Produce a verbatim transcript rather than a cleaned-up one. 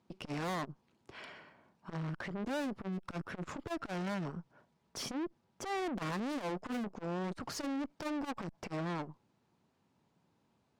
이게요. 아, 근데 보니까 그 후배가 진짜 많이 억울하고 속상했던 것 같아요.